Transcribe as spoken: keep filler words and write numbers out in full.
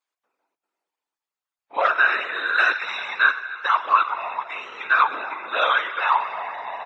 وذر الذين اتخذوا دينهم لعبا